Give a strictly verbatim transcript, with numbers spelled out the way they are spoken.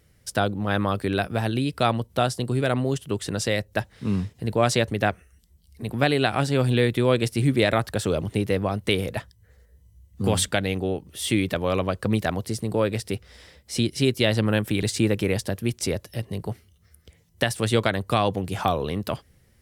sitä maailmaa kyllä vähän liikaa, mutta taas niin kuin hyvänä muistutuksena se, että mm. niin kuin asiat, mitä niin kuin välillä asioihin löytyy oikeasti hyviä ratkaisuja, mutta niitä ei vaan tehdä, mm. koska niin kuin syytä voi olla vaikka mitä, mutta siis niin kuin oikeasti siitä jäi semmoinen fiilis siitä kirjasta, että vitsi, että, että niin kuin tästä voisi jokainen kaupunkihallinto